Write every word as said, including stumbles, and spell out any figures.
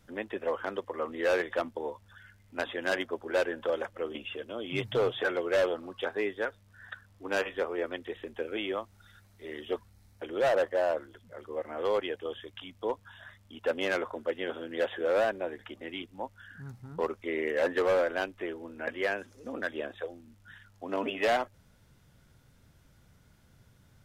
realmente trabajando por la unidad del campo nacional y popular en todas las provincias, ¿no? Y esto se ha logrado en muchas de ellas. Una de ellas obviamente es Entre Ríos. Eh, yo saludar acá al, al gobernador y a todo su equipo, y también a los compañeros de Unidad Ciudadana, del kirchnerismo, uh-huh. porque han llevado adelante una alianza, no una alianza, un, una unidad